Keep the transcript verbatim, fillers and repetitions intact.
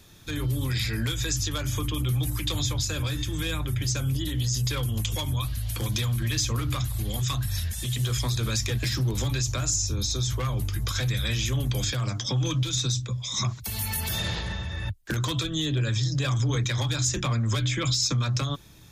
Rouge, le festival photo de Montcoutan-sur-Sèvre est ouvert depuis samedi. Les visiteurs ont trois mois pour déambuler sur le parcours. Enfin, l'équipe de France de basket joue au vent d'espace ce soir au plus près des régions pour faire la promo de ce sport. Le cantonnier de la ville d'Hervaux a été renversé par une voiture ce matin.